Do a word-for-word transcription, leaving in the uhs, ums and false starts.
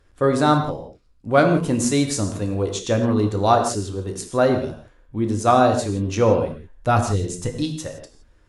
For example, when we conceive something which generally delights us with its flavour, we desire to enjoy, that is, to eat it.